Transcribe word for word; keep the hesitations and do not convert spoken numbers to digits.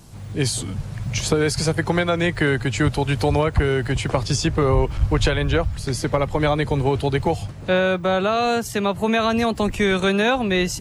Est-ce que ça fait combien d'années que, que tu es autour du tournoi, que, que tu participes au, au Challenger? C'est pas la première année qu'on te voit autour des cours? euh, bah Là, c'est ma première année en tant que runner, mais